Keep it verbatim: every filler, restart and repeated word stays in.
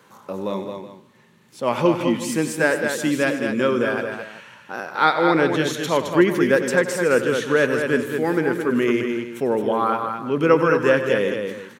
alone. So I hope you sense that, you see that, you know that. I, I want to just talk briefly. That text that I just read has been formative for me for a while, a little bit over a decade.